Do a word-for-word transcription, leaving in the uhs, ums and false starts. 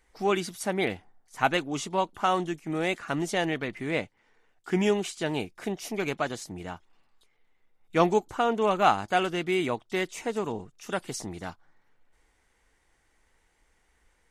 구월 이십삼일 사백오십억 파운드 규모의 감세안을 발표해 금융시장이 큰 충격에 빠졌습니다. 영국 파운드화가 달러 대비 역대 최저로 추락했습니다.